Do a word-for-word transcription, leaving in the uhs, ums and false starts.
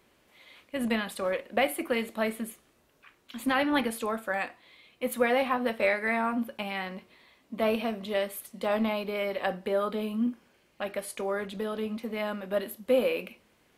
It's been a store. Basically, this place is, it's not even like a storefront. It's where they have the fairgrounds, and they have just donated a building, like a storage building to them, but it's big.